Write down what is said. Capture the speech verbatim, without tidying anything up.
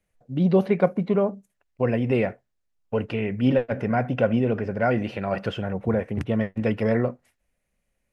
Vi doce capítulos por la idea, porque vi la temática, vi de lo que se trataba y dije, no, esto es una locura, definitivamente hay que verlo.